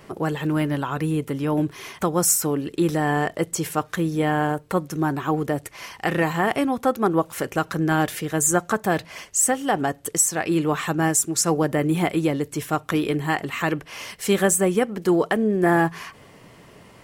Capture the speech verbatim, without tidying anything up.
والعنوان العريض اليوم توصل إلى اتفاقية تضمن عودة الرهائن وتضمن وقف إطلاق النار في غزة. قطر سلمت إسرائيل وحماس مسودة نهائية لاتفاق إنهاء الحرب في غزة. يبدو أن